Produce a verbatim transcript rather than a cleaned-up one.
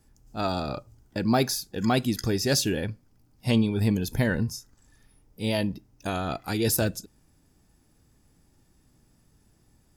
uh, at Mike's at Mikey's place yesterday, hanging with him and his parents, and uh, I guess that's